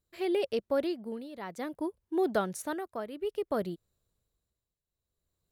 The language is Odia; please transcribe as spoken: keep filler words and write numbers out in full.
ହେଲେ ଏପରି ଗୁଣୀ ରାଜାଙ୍କୁ ମୁଁ ଦଂଶନ କରିବି କିପରି?